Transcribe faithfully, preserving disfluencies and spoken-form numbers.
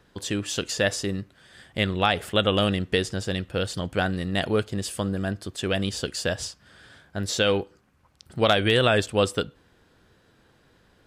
to success in in life, let alone in business and in personal branding. Networking is fundamental to any success. And so what I realized was that